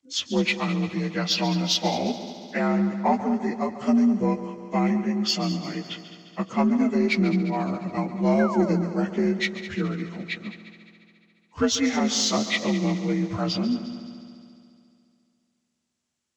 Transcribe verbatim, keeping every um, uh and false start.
which I will be a guest on this fall, and author of the upcoming book Binding Sunlight, a coming-of-age memoir about love within the wreckage of purity culture. Chrissy has such a lovely presence.